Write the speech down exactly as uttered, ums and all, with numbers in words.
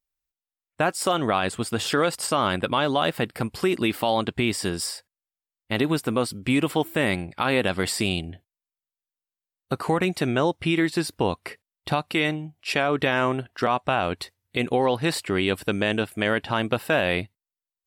That sunrise was the surest sign that my life had completely fallen to pieces, and it was the most beautiful thing I had ever seen. According to Mel Peters' book, Tuck In, Chow Down, Drop Out, An Oral History of the Men of Maritime Buffet,